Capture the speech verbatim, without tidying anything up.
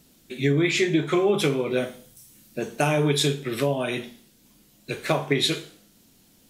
You issued a court order that they were to provide the copies